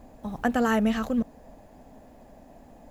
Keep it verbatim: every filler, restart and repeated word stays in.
อ๋ออันตรายไหมคะคุณหมอ